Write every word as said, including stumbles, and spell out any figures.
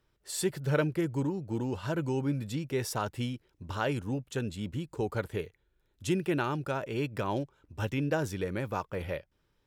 سکھ دھرم کے گرو گرو ہرگوبند جی کے ساتھی بھائی روپ چند جی بھی کھوکھر تھے، جن کے نام کا ایک گاؤں بھٹنڈہ ضلع میں واقع ہے۔